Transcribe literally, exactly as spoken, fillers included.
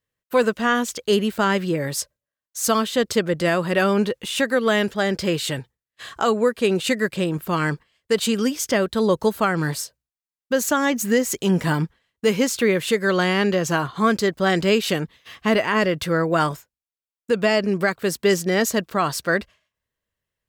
For the past eighty-five years, Sasha Thibodeau had owned Sugarland Plantation, a working sugarcane farm that she leased out to local farmers. Besides this income, the history of Sugarland as a haunted plantation had added to her wealth. The bed and breakfast business had prospered,